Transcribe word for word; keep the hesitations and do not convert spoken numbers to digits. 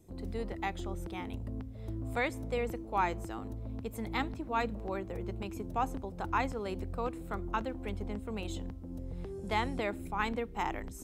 to do the actual scanning. First, there is a quiet zone. It's an empty white border that makes it possible to isolate the code from other printed information. Then there are finder patterns.